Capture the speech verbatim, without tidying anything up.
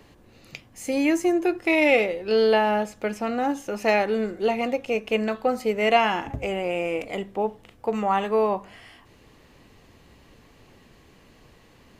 Sí, yo siento que las personas, o sea, l- la gente que, que no considera eh, el pop como algo